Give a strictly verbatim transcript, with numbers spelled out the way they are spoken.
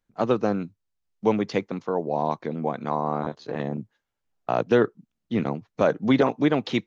other than when we take them for a walk and whatnot. And uh, they're, you know, but we don't we don't keep